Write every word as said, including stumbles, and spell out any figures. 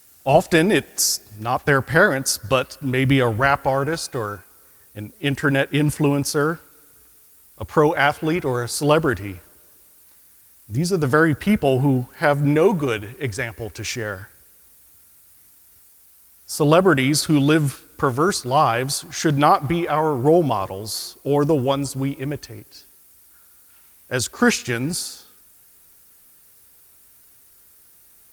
Often it's not their parents, but maybe a rap artist or an internet influencer, a pro athlete or a celebrity. These are the very people who have no good example to share. Celebrities who live perverse lives should not be our role models or the ones we imitate. As Christians,